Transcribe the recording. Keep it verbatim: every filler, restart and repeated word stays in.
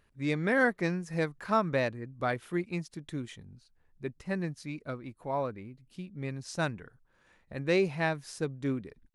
The Americans have combated by free institutions the tendency of equality to keep men asunder, and they have subdued it.